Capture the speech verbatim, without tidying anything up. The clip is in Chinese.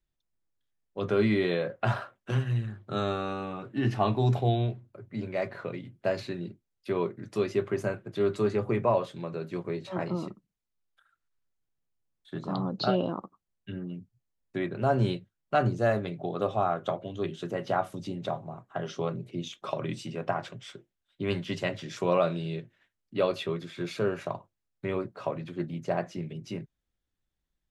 我德语，嗯，日常沟通应该可以，但是你就做一些 present，就是做一些汇报什么的，就会差一些，嗯嗯，是这样。哦，那这样。嗯，对的。那你那你在美国的话，找工作也是在家附近找吗？还是说你可以去考虑去一些大城市？因为你之前只说了你要求就是事儿少，没有考虑就是离家近没近。